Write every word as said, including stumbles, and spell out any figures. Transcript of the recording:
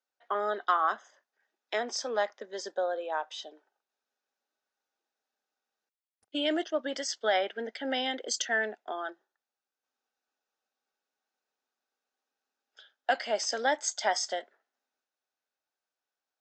on off and select the visibility option. The image will be displayed when the command is turned on. Okay, so let's test it.